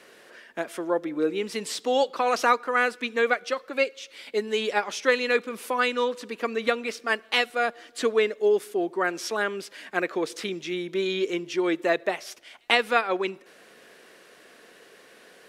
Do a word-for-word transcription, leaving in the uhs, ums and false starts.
Uh, for Robbie Williams. In sport, Carlos Alcaraz beat Novak Djokovic in the uh, Australian Open final to become the youngest man ever to win all four Grand Slams. And of course, Team G B enjoyed their best ever a win.